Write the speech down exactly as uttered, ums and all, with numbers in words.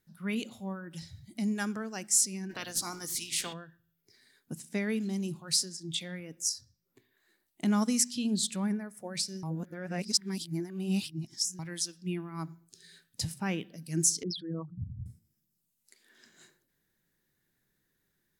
great horde in number like sand that is on the seashore, with very many horses and chariots. And all these kings joined their forces with their my enemy, the daughters of Merom, to fight against Israel.